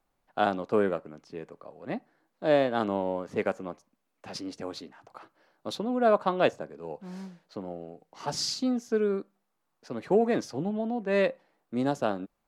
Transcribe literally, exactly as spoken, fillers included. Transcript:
あの東洋学の知恵とかをね、えー、あの生活の足しにしてほしいなとか、そのぐらいは考えてたけど、うん、その発信するその表現そのもので皆さん